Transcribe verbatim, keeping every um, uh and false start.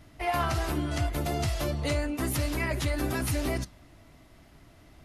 Endi senga kelmasin